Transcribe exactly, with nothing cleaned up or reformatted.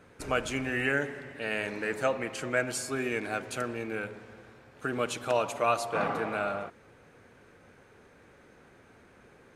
It's my junior year, and they've helped me tremendously and have turned me into pretty much a college prospect. And uh,